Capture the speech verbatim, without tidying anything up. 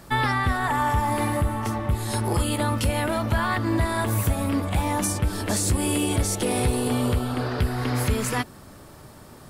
We don't care about nothing else. A sweet escape feels like